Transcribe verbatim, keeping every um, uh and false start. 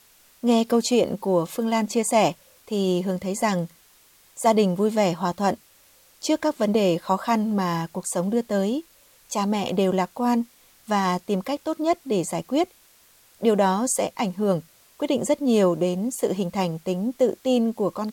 Nghe câu chuyện của Phương Lan chia sẻ thì Hương thấy rằng gia đình vui vẻ hòa thuận. Trước các vấn đề khó khăn mà cuộc sống đưa tới, cha mẹ đều lạc quan và tìm cách tốt nhất để giải quyết. Điều đó sẽ ảnh hưởng, quyết định rất nhiều đến sự hình thành tính tự tin của con